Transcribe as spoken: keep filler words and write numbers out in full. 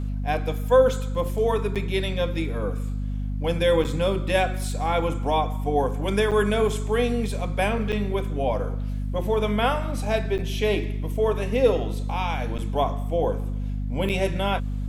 At the first, before the beginning of the earth, when there was no depths, I was brought forth, when there were no springs abounding with water. Before the mountains had been shaped, before the hills, I was brought forth. When he had not